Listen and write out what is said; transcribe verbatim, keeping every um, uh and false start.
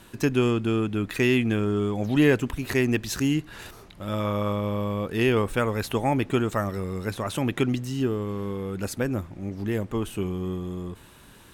C'était de, de, de créer une... On voulait à tout prix créer une épicerie euh, et euh, faire le restaurant, mais que le, enfin, euh, restauration, mais que le midi euh, de la semaine. On voulait un peu se...